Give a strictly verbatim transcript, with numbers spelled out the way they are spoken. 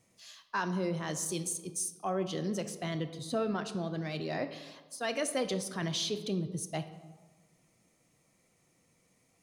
um, who has since its origins expanded to so much more than radio. So I guess they're just kind of shifting the perspective